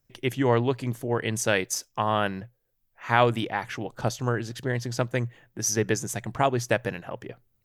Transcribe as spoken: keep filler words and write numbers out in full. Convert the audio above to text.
if you are looking for insights on how the actual customer is experiencing something, this is a business that can probably step in and help you.